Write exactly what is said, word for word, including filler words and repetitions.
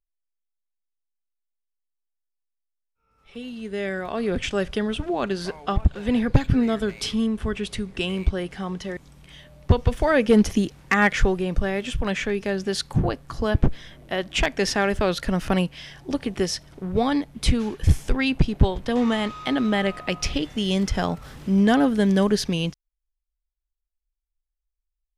Hey there, all you Extra Life gamers, what is up? Vinny here, back from another Team Fortress two gameplay commentary. But before I get into the actual gameplay, I just want to show you guys this quick clip. Uh, check this out, I thought it was kind of funny. Look at this, one, two, three people, Devilman and a medic. I take the intel, none of them notice me.